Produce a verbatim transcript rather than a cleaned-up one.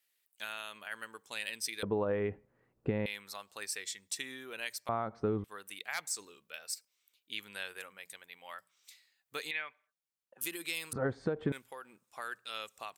Um, I remember playing N C double A games on PlayStation two and Xbox. Those were the absolute best, even though they don't make them anymore. But, you know, video games are such an important part of pop